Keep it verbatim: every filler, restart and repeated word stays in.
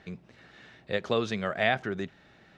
at closing or after the